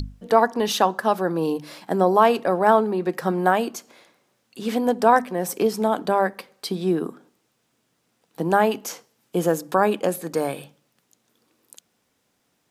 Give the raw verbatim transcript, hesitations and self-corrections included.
Darkness shall cover me, and the light around me become night. Even the darkness is not dark to you. The night is as bright as the day.